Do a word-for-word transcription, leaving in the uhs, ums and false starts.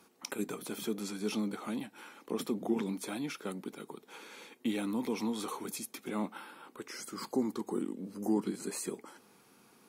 когда у тебя всюду задержано дыхание, просто горлом тянешь, как бы так вот, и оно должно захватить, ты прямо почувствуешь, ком такой в горле засел.